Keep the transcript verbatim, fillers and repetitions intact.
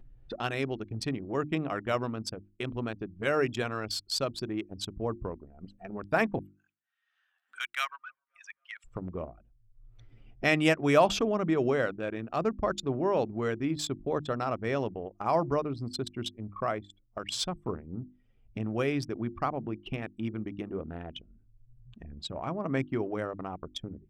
unable to continue working, our governments have implemented very generous subsidy and support programs, and we're thankful for that. Good government is a gift from God. And yet we also want to be aware that in other parts of the world where these supports are not available, our brothers and sisters in Christ are suffering in ways that we probably can't even begin to imagine. And so I want to make you aware of an opportunity.